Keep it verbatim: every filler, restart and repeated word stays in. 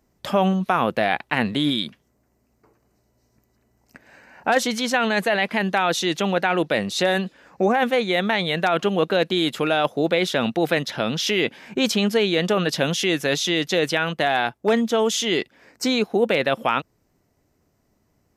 通报的案例。而实际上呢，再来看到是中国大陆本身，武汉肺炎蔓延到中国各地，除了湖北省部分城市，疫情最严重的城市则是浙江的温州市，继湖北的黄